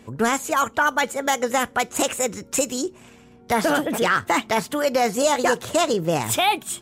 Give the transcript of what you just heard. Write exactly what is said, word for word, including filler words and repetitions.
Du hast ja auch damals immer gesagt bei Sex and the City, dass, du, ja, dass du in der Serie ja. Carrie wärst.